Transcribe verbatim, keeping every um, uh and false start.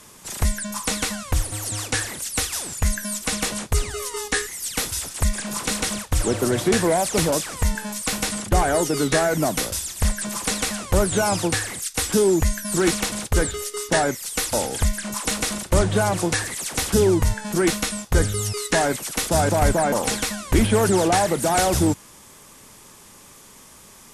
With the receiver off the hook, dial the desired number. For example, two three six five zero. For example, two three six five five five zero. Be sure to allow the dial to